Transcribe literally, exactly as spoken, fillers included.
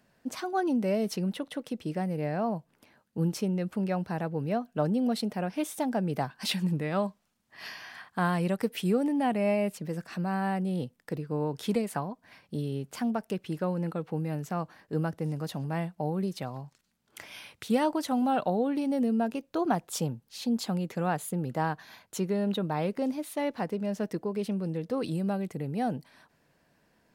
창원인데 지금 촉촉히 비가 내려요. 운치 있는 풍경 바라보며 러닝머신 타러 헬스장 갑니다 하셨는데요. 아, 이렇게 비 오는 날에 집에서 가만히 그리고 길에서 이 창밖에 비가 오는 걸 보면서 음악 듣는 거 정말 어울리죠. 비하고 정말 어울리는 음악이 또 마침 신청이 들어왔습니다. 지금 좀 맑은 햇살 받으면서 듣고 계신 분들도 이 음악을 들으면